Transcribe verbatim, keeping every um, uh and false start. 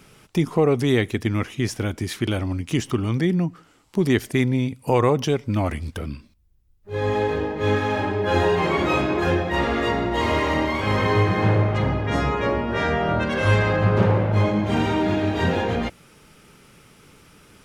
την χοροδία και την ορχήστρα της Φιλαρμονικής του Λονδίνου που διευθύνει ο Ρότζερ Νόρινγκτον.